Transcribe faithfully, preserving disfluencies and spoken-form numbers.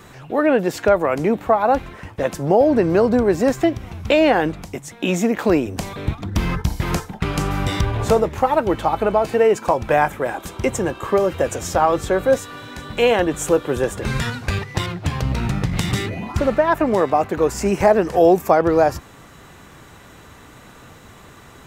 We're going to discover a new product that's mold and mildew resistant and it's easy to clean. So the product we're talking about today is called Bath Wraps. It's an acrylic that's a solid surface and it's slip resistant. So the bathroom we're about to go see had an old fiberglass